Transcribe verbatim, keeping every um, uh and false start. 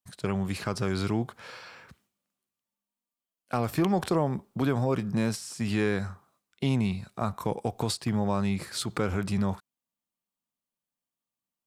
ktoré mu vychádzajú z rúk. Ale film, o ktorom budem hovoriť dnes, je iný ako o kostýmovaných superhrdinoch.